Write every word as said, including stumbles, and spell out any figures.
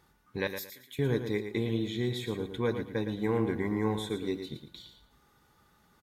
La sculpture était érigée sur le toit du pavillon de l'Union soviétique.